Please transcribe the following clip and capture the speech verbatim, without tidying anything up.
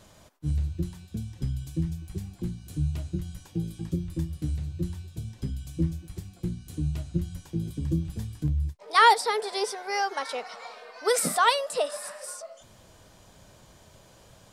Now it's time to do some real magic with scientists.